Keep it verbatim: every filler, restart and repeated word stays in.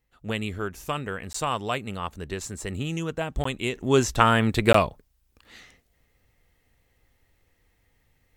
when he heard thunder and saw lightning off in the distance, and he knew at that point it was time to go.